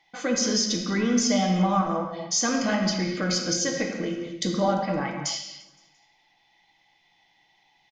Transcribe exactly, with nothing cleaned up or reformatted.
References to green sand marl sometimes refer specifically to glauconite.